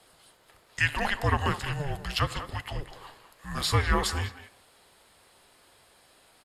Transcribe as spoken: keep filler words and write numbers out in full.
И други параметри има в бюджета, които не са ясни